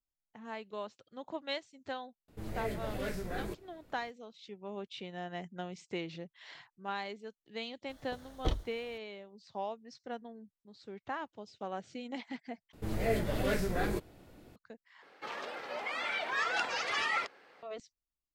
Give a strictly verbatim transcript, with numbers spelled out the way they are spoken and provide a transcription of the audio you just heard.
Ai, gosto. No começo, então, estava. Não que não tá exaustiva a rotina, né? Não esteja. Mas eu venho tentando manter os hobbies para não, não surtar, posso falar assim, né? No começo